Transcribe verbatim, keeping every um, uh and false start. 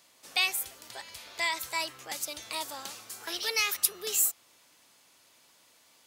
Best b- birthday present ever. I'm going to have to whisk